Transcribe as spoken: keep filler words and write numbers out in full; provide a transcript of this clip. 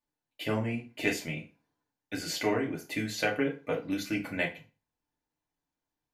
Kill Me, Kiss Me is a story with two separate but loosely connected